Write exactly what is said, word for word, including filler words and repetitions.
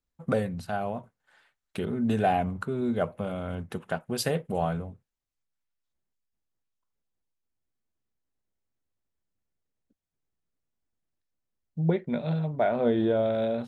bền sao á, kiểu đi làm cứ gặp ờ, trục trặc với sếp hoài luôn. Không biết nữa bạn ơi, ờ,